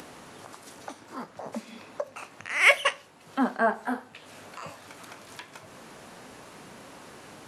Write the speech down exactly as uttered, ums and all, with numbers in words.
あああ